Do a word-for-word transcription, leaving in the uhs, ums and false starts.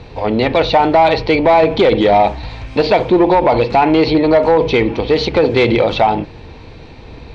पहुंचने पर शानदार इस्तकबाल किया गया। दस अक्टूबर को पाकिस्तान ने श्रीलंका को छह विकेटों से शिकस्त दे दी और शान